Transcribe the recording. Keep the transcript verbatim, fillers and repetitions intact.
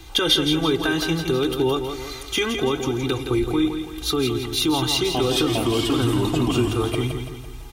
这是因为担心德国军国主义的回归，所以希望西德政府不能控制德军。